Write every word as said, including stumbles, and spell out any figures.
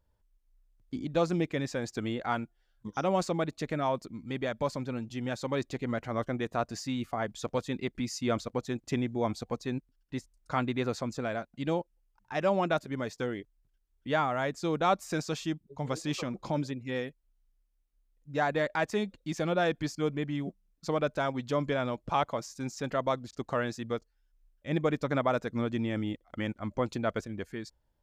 It, it doesn't make any sense to me. And I don't want somebody checking out, maybe I bought something on Jumia, somebody's checking my transaction data to see if I'm supporting A P C, I'm supporting Tinubu, I'm supporting this candidate or something like that. You know, I don't want that to be my story. Yeah, right. So that censorship conversation comes in here. Yeah, there, I think it's another episode. Maybe some other time we jump in and unpack on central bank digital currency. But anybody talking about the technology near me, I mean, I'm punching that person in the face.